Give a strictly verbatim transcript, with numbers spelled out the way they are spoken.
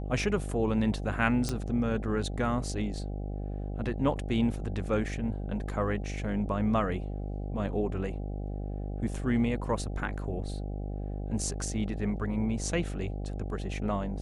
I should have fallen into the hands of the murderers Garces, had it not been for the devotion and courage shown by Murray, my orderly, who threw me across a pack horse and succeeded in bringing me safely to the British lines.